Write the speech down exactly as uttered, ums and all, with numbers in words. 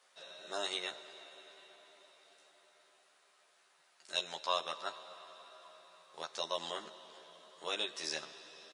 ما هي المطابقة والتضمن والالتزام.